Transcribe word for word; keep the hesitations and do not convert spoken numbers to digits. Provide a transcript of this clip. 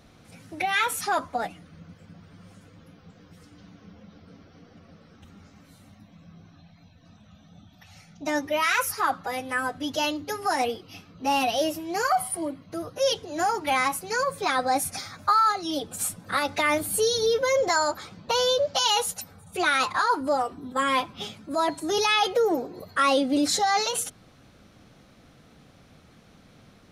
grasshopper, the grasshopper now began to worry. There is no food to eat, no grass, no flowers or leaves. I can't see even the tiniest fly or worm. Why, what will I do? I will surely